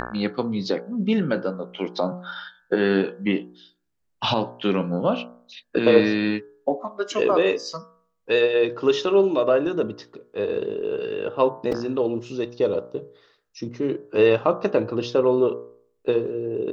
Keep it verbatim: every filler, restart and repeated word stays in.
mı, yapamayacak mı bilmeden oturtan e, bir halk durumu var. E, Evet. O konuda çok E, ve haklısın. e, Kılıçdaroğlu'nun adaylığı da bir tık e, halk nezdinde olumsuz etki yarattı. Çünkü e, hakikaten Kılıçdaroğlu e,